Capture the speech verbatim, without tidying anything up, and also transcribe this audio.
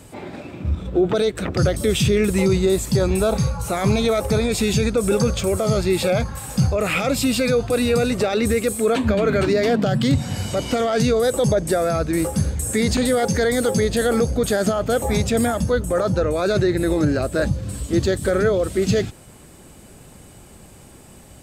ऊपर एक protective shield दी हुई है इसके अंदर। सामने की बात करेंगे शीशे की तो बिल्कुल छोटा सा शीशा है और हर शीशे के ऊपर ये वाली जाली दे के पूरा कवर कर दिया गया ताकि पत्थरबाजी होवे तो बच जावे आदमी। पीछे की बात करेंगे तो पीछे का लुक कुछ ऐसा आता है। पीछे में आपको एक बड़ा दरवाज़ा देखने को मिल जाता है, ये चेक कर रहे हो। और पीछे